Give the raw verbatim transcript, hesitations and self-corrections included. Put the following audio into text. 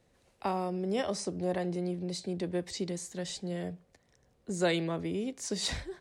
A mně osobně randění v dnešní době přijde strašně zajímavý, což